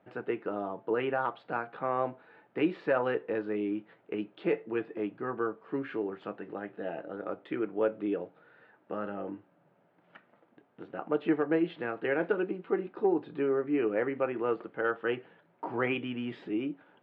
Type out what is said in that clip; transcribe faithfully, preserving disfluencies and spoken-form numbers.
I think uh, Blade Ops dot com, they sell it as a, a kit with a Gerber Crucial or something like that, a, a two-in-one deal. But um, there's not much information out there, and I thought it'd be pretty cool to do a review. Everybody loves the Parafray, great E D C.